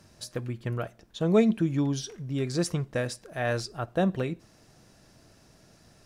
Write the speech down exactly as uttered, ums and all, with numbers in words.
that we can write. So I'm going to use the existing test as a template.